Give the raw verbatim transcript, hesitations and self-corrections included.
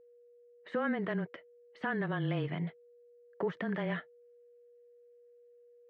Suomentanut Sanna van Leeuwen. Kustantaja